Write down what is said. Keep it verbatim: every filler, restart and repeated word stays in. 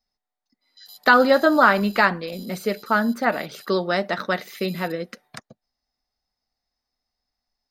Daliodd ymlaen i ganu nes i'r plant eraill glywed a chwerthin hefyd.